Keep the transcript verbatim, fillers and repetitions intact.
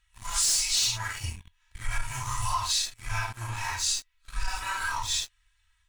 No cease working. You have no cause. You have no hats. You have no coats.